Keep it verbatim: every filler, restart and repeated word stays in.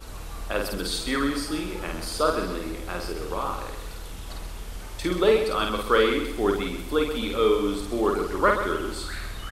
as mysteriously and suddenly as it arrived. Too late, I'm afraid, for the flaky O's board of directors,